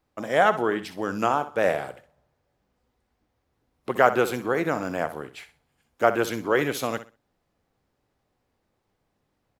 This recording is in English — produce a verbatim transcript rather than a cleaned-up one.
On average, we're not bad. But God doesn't grade on an average. God doesn't grade us on a